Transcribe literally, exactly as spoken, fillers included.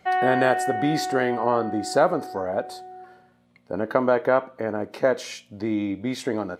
and that's the B string on the seventh fret. Then I come back up and I catch the B string on the